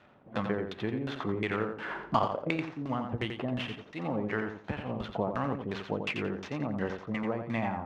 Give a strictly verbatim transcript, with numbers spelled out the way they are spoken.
Converge Studios, creator of A C one thirty Gunship Simulator Special Squadron, which is what you're seeing on your screen right now.